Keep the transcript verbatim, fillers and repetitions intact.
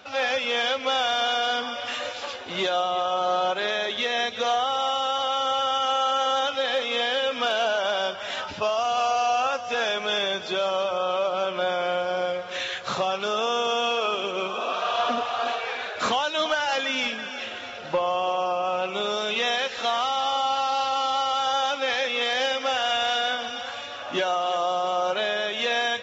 من یار یگانه من فاطمه جانم خانم خانم علی بانوی خانه من یار